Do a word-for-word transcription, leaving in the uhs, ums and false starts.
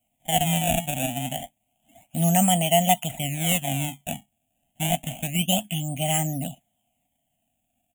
términos de la vida, en una manera en la que se vive bonito, en la que se vive en grande.